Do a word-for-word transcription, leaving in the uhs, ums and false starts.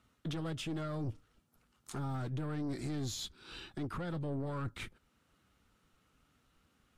To let you know, uh, during his incredible work